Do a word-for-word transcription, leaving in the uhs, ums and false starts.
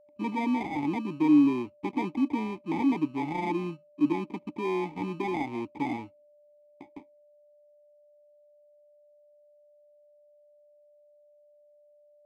na jami'ar Ahmadu Bello ta kan titin Muhammadu Buhari idan ka fito Hamdala Hotel.